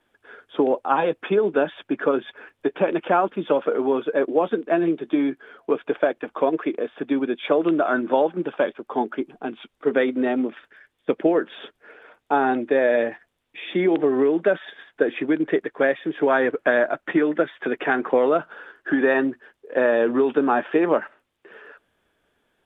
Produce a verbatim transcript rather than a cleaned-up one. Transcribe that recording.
So I appealed this because the technicalities of it was it wasn't anything to do with defective concrete. It's to do with the children that are involved in defective concrete and providing them with supports. And uh, she overruled this, that she wouldn't take the question. So I uh, appealed this to the Can Corla, who then uh, ruled in my favour.